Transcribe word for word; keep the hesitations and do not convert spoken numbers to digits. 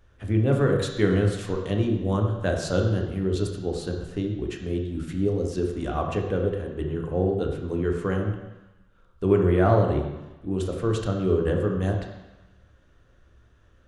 Have you never experienced for any one that sudden and irresistible sympathy which made you feel as if the object of it had been your old and familiar friend, though in reality it was the first time you had ever met?